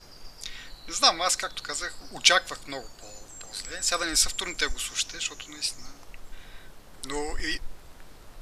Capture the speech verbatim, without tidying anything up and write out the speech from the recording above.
Не знам, аз както казах, очаквах много по-зле. Сега да не са вторните го слушате, защото наистина... Но и